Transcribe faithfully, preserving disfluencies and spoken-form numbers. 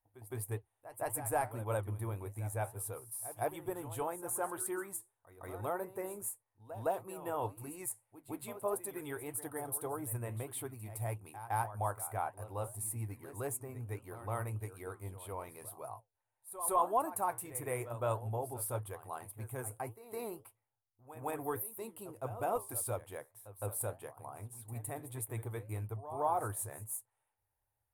is that that's exactly what I've been doing with these episodes. Have you been enjoying the summer series? Are you learning things? Let me know, please. Would you post it in your Instagram stories and then make sure that you tag me at Mark Scott. I'd love to see that you're listening, that you're learning, that you're enjoying as well. So I want to talk to you today about mobile subject lines because I think when we're thinking about the subject of subject lines, we tend to just think of it in the broader sense.